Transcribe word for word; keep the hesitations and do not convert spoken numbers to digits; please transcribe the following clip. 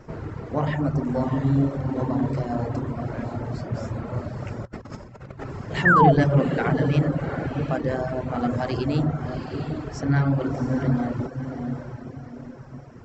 warahmatullahi wabarakatuh. Alhamdulillahirabbil alamin. Pada malam hari ini senang bertemu dengan